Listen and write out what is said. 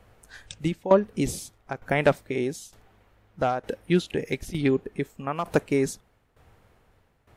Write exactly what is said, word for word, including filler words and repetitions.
Default is a kind of case that used to execute if none of the case